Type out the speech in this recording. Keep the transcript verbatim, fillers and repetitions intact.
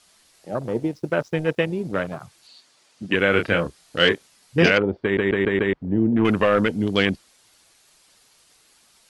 you know, maybe it's the best thing that they need right now. Get out of town, right? Get out of the state, state, state, state new, new environment, new land.